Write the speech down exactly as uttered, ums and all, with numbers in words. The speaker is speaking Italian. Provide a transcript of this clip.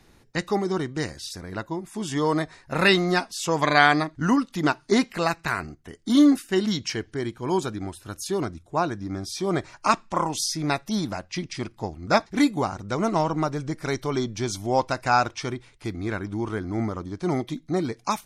È come dovrebbe essere, la confusione regna sovrana. L'ultima eclatante, infelice e pericolosa dimostrazione di quale dimensione approssimativa ci circonda riguarda una norma del decreto legge svuota carceri che mira a ridurre il numero di detenuti nelle